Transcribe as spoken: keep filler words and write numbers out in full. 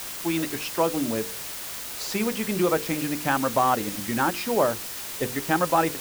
screen that you're struggling with, see what you can do about changing the camera body. And if you're not sure, if your camera body